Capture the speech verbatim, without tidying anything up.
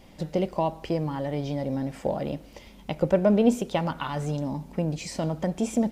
tutte le coppie, ma la regina rimane fuori. Ecco, per bambini si chiama asino, quindi ci sono tantissime